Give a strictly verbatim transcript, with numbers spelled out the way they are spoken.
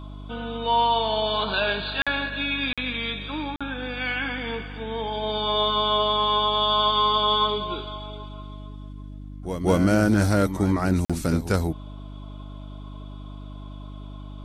وما نهاكم عنه فانتهوا